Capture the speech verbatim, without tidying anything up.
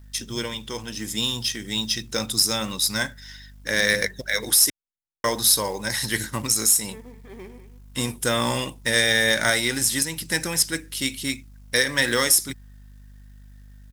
duram em torno de vinte, vinte e tantos anos, né? É, é o ciclo do Sol, né? Digamos assim. Então, é, aí eles dizem que tentam explicar que, que é melhor explicar